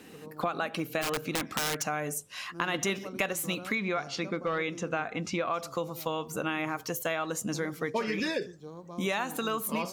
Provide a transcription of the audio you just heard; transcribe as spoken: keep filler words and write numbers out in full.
quite likely fail if you don't prioritize. And I did get a sneak preview, actually, Grigori, into that, into your article for Forbes. And I have to say, our listeners are in for a treat. Oh, you did? Yes, a little sneak